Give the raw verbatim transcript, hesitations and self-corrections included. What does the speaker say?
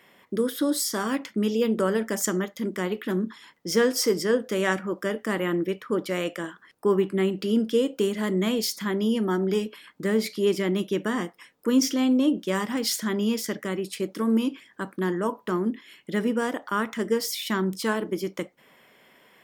दो सौ साठ मिलियन डॉलर का समर्थन कार्यक्रम जल्द से जल्द तैयार होकर कार्यान्वित हो जाएगा। कोविड उन्नीस के तेरह नए स्थानीय मामले दर्ज किए जाने के बाद क्वींसलैंड ने ग्यारह स्थानीय सरकारी क्षेत्रों में अपना लॉकडाउन रविवार आठ अगस्त शाम चार बजे तक